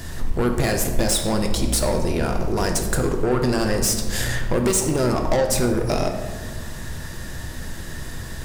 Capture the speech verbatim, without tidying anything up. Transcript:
WordPad is the best one. It keeps all the uh, lines of code organized. We're basically going to alter uh,